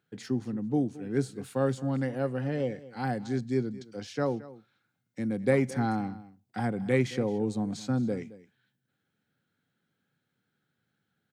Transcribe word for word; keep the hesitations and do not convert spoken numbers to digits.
The Truth in the Booth. And this is the first one they ever had. I had just did a, a show in the daytime. I had a day show. It was on a Sunday.